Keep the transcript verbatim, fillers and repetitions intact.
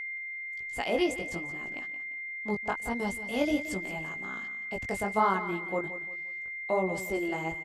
Sä edistit sun unelmia, mutta sä myös elit sun elämää, etkä sä vaan niin kun ollut silleen, että